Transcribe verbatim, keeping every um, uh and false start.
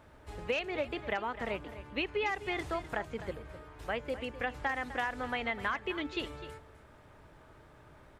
Vemireddy Prabhakar Reddy VPR పేరుతో ప్రసిద్ధులు. YCP ప్రస్థానం ప్రారంభమైన నాటి నుంచి